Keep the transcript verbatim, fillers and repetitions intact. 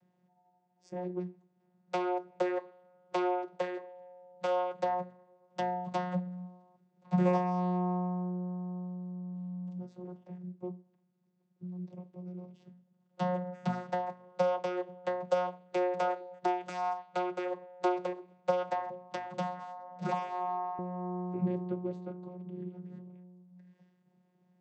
Metto questo accordo.